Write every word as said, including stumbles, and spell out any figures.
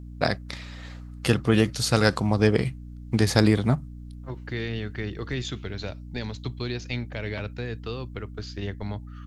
para que el proyecto salga como debe de salir, ¿no? Ok, ok, ok, súper. O sea, digamos, tú podrías encargarte de todo, pero pues sería como